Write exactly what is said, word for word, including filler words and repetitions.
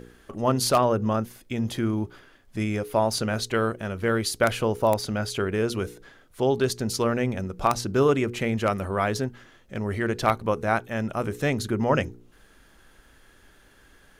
One solid month into the fall semester, and a very special fall semester it is, with full distance learning and the possibility of change on the horizon. And we're here to talk about that and other things. Good morning.